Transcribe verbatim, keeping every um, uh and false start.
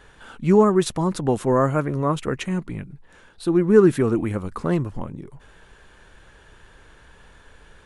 You are responsible for our having lost our champion, so we really feel that we have a claim upon you.